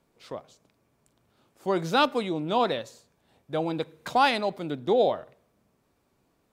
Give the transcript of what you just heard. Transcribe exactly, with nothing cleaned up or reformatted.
trust. For example, you'll notice that when the client opened the door,